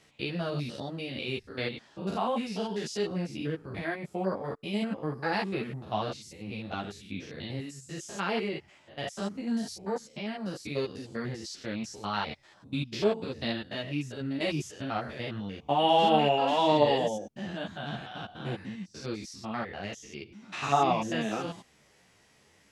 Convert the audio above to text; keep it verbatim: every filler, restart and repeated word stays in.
even though he's only in eighth grade. But with all these older siblings either preparing for or in or graduating from college, he's thinking about his future, and he's decided that something in the sports and the field is where his strengths lie. We joke with him that he's the Mace in our family. Oh! So he's smart, I see. How?